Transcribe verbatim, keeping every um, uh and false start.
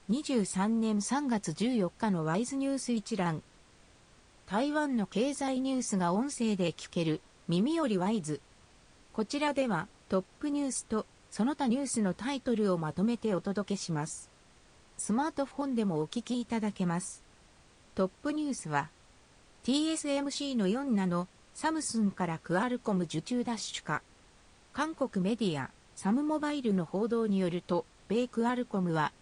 にじゅうさんねんさんがつじゅうよっかのワイズニュース一覧。台湾の経済ニュースが音声で聞ける耳よりワイズ。こちらではトップニュースとその他ニュースのタイトルをまとめてお届けします。スマートフォンでもお聞きいただけます。トップニュースは ティーエスエムシー のよんナノサムスンからクアルコム受注ダッシュか。韓国メディアサムモバイルの報道によると米クアルコムは